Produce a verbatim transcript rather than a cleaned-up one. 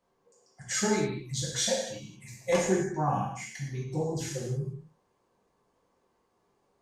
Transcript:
A tree is accepted if every branch can be gone through